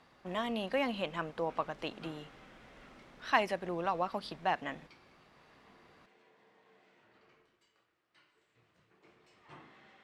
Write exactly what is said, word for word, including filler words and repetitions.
หน้านี้ก็ยังเห็นทำตัวปกติดีใครจะไปรู้หรอกว่าเขาคิดแบบนั้น